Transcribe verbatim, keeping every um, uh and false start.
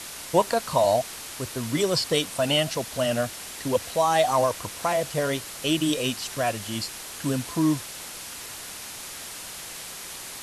Book a call with the Real Estate Financial Planner to apply our proprietary eighty-eight strategies to improve